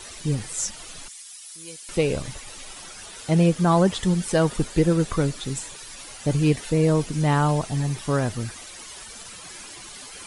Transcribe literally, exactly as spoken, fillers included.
Yes, he had failed, and he acknowledged to himself with bitter reproaches that he had failed now and forever.